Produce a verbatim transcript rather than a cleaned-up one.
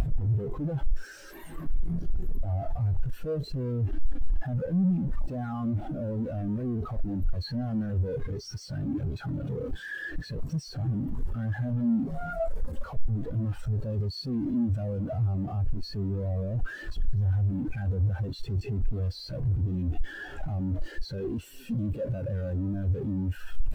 liquid. Uh, I prefer to have everything down uh, and ready to copy and paste. So now I know that it's the same every time I do it. Except this time I haven't copied enough of the data. See invalid um, R P C U R L. It's because I haven't added the H T T P S at the beginning. Um, so if you get that error, you know that you've